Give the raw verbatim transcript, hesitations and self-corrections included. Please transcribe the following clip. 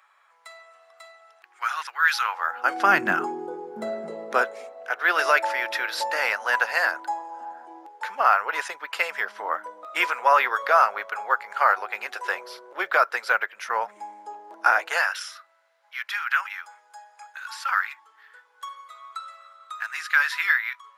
Well, the worry's over. I'm fine now. But I'd really like for you two to stay and lend a hand. Come on, what do you think we came here for? Even while you were gone, we've been working hard looking into things. We've got things under control. I guess. You do, don't you? Uh, sorry. And these guys here, you...